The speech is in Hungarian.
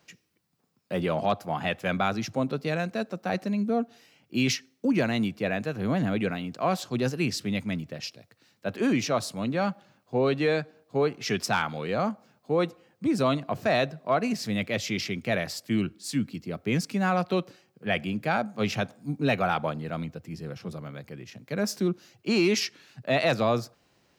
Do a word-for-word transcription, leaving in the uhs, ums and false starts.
egy olyan hatvan-hetven bázispontot jelentett a tighteningből, és ugyanennyit jelentett, vagy majdnem ugyanannyit az, hogy az részvények mennyit estek. Tehát ő is azt mondja, hogy, hogy sőt számolja, hogy bizony a Fed a részvények esésén keresztül szűkíti a pénzkínálatot, leginkább, vagyis hát legalább annyira, mint a tíz éves hozamemelkedésen keresztül, és ez az,